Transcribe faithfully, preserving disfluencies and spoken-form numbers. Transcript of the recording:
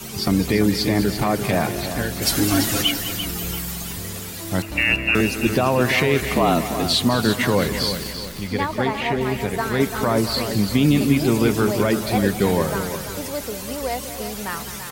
It's on the Daily Standard podcast. Eric, it's been my pleasure. There is the Dollar Shave Club, a smarter choice. You get a great shave at a great price, conveniently delivered right to your door.